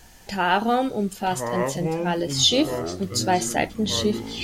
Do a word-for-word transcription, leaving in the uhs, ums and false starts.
Tarraum umfasst ein zentrales Schiff und zwei Seitenschiffe